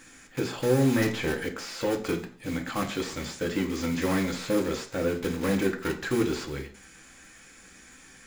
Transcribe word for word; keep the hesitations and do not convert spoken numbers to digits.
His whole nature exulted in the consciousness that he was enjoying a service that had been rendered gratuitously.